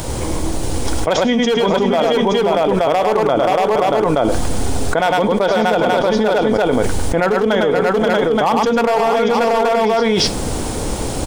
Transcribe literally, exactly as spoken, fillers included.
ప్రశ్నించే గొంతు ఉండాలి, బరాబర్ ఉండాలి, బరాబర్ ఉండాలి. కానీ ఆ గొంతు ప్రశ్నించాలి, ప్రశ్నించాలి మరి. నేను అడుగుతున్నాను, రామచంద్రరావు గారు ఈ